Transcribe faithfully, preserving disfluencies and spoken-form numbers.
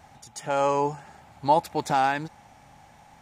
to tow multiple times.